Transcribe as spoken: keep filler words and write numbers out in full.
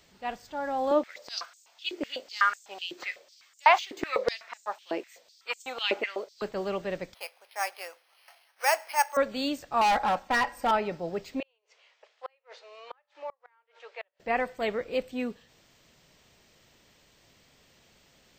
You gotta start all over, so keep the heat down if you need to. Dash or two of red pepper flakes, if you like it with a little bit of a kick, which I do. Red pepper, these are uh, fat soluble, which means the flavor is much more rounded. You'll get a better flavor if you